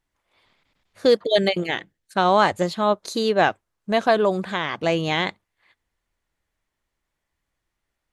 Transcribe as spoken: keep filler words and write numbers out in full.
คือตัวหนึ่งอ่ะเขาอ่ะจะชอบขี้แบบไม่ค่อยลงถาดอะไรเงี้ย